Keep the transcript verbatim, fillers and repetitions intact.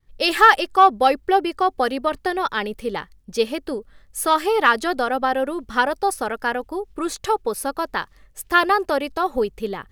ଏହା ଏକ ବୈପ୍ଳବିକ ପରିବର୍ତ୍ତନ ଆଣିଥିଲା, ଯେହେତୁ ଶହେ ରାଜଦରବାରରୁ ଭାରତ ସରକାରକୁ ପୃଷ୍ଠପୋଷକତା ସ୍ଥାନାନ୍ତରିତ ହୋଇଥିଲା ।